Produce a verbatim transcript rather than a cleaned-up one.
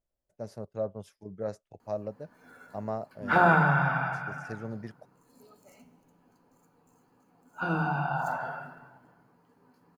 Sonra Trabzonspor biraz toparladı ama, eee, işte sezonu bir